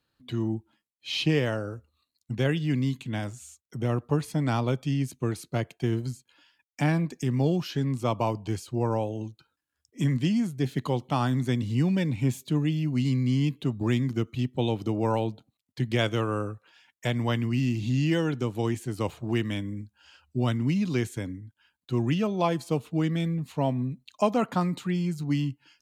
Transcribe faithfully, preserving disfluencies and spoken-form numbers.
to share their uniqueness, their personalities, perspectives, and emotions about this world. In these difficult times in human history, we need to bring the people of the world together. And when we hear the voices of women, when we listen to real lives of women from other countries, we